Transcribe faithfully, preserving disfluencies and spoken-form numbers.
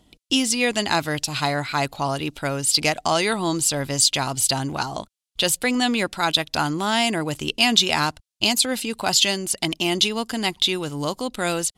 easier than ever to hire high-quality pros to get all your home service jobs done well. Just bring them your project online or with the Angie app, answer a few questions, and Angie will connect you with local pros